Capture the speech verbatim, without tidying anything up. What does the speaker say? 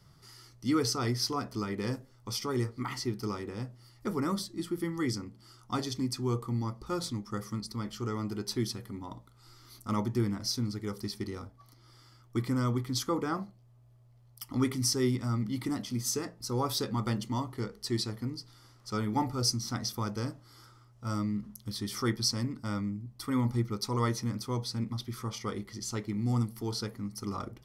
The U S A, slight delay there. Australia, massive delay there. Everyone else is within reason. I just need to work on my personal preference to make sure they're under the two second mark. And I'll be doing that as soon as I get off this video. We can, uh, we can scroll down and we can see um, you can actually set. So I've set my benchmark at two seconds. So only one person satisfied there. Um, this is three percent. Um, twenty-one people are tolerating it and twelve percent must be frustrated because it's taking more than four seconds to load.